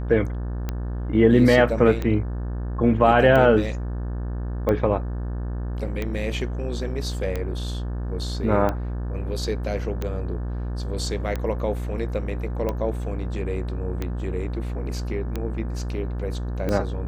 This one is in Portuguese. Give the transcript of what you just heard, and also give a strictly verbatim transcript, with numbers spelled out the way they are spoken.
tempo. E ele Isso mescla, também, assim, com várias... Me... Pode falar. Também mexe com os hemisférios. Você, ah. quando você tá jogando, se você vai colocar o fone, também tem que colocar o fone direito no ouvido direito e o fone esquerdo no ouvido esquerdo para escutar ah. essas ondas